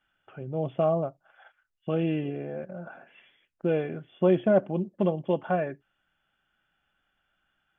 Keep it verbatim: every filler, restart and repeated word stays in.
腿弄伤了，所以对，所以现在不不能做太